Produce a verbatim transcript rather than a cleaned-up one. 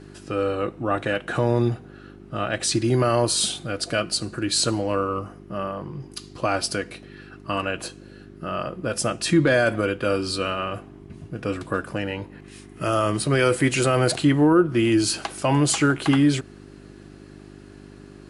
The Roccat Kone uh, X C D mouse, that's got some pretty similar um, plastic on it. Uh, that's not too bad, but it does uh, it does require cleaning. Um, some of the other features on this keyboard, these thumbster keys.